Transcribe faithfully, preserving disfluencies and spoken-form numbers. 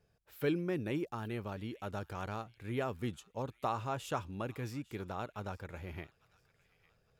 Film میں نئی آنے والی اداکارہ رییا وج اور طحہٰ شاہ مرکزی کردار ادا کر رہے ہیں۔